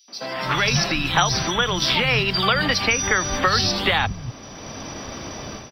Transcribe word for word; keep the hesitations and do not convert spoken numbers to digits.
Gracie helps little Jade learn to take her first step.